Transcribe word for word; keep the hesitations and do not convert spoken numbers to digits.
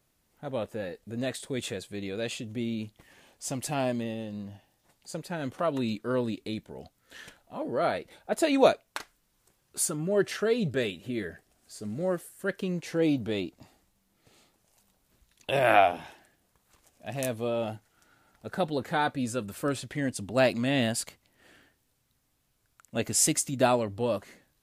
How about that? The next toy chest video. That should be sometime in, sometime probably early April. All right. I'll tell you what. Some more trade bait here. Some more freaking trade bait. Ah. I have uh, a couple of copies of the first appearance of Black Mask. Like a sixty dollar book.